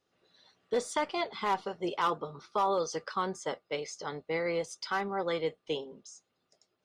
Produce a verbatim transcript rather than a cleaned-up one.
The second half of the album follows a concept based on various time-related themes.